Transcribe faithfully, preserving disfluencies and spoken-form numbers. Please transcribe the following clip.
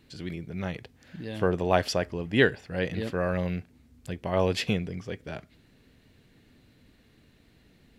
we need the night yeah. for the life cycle of the earth, right? And yep. for our own like biology and things like that.